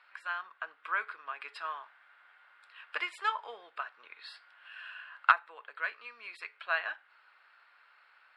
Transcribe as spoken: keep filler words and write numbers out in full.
exam and broken my guitar. But it's not all bad news. I've bought a great new music player.